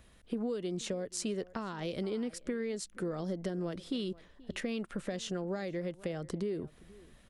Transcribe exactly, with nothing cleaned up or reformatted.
He would, in short, see that I, an inexperienced girl, had done what he, a trained professional writer, had failed to do.